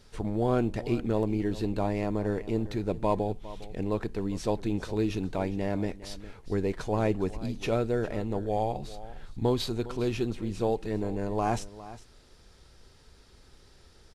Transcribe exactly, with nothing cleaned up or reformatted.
from one to eight millimeters in diameter into the bubble and look at the resulting collision dynamics where they collide with each other and the walls. Most of the collisions result in an elastic